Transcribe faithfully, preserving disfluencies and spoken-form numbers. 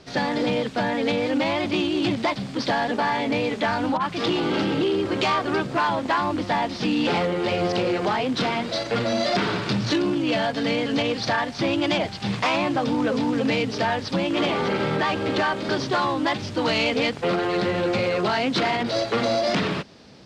Funny little, funny little melody that was started by a native down in Waikiki. We gather a crowd down beside the sea and we play this K Hawaiian chant. Soon the other little natives started singing it, and the hula hula maiden started swinging it. Like a tropical stone, that's the way it hit. Funny little K Hawaiian chant.